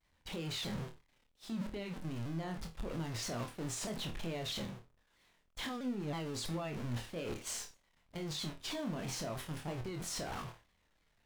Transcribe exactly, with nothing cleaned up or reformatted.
patient. He begged me not to put myself in such a passion, telling me I was white in the face, and should kill myself if I did so.